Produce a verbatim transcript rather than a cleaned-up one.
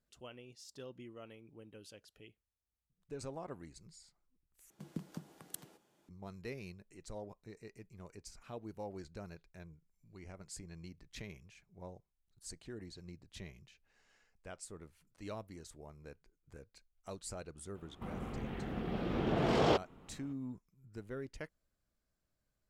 twenty still be running Windows X P? There's a lot of reasons. Mundane, it's all it, it, you know, it's how we've always done it, and we haven't seen a need to change. Well, security is a need to change. That's sort of the obvious one that that outside observers gravitate to. Uh, to the very tech